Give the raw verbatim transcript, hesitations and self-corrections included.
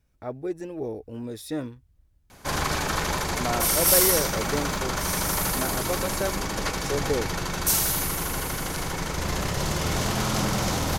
abɔdin wɔ umesuam na ɔbɛyɛ ɔdɛnfo na abakɔsɛm sɛbɛ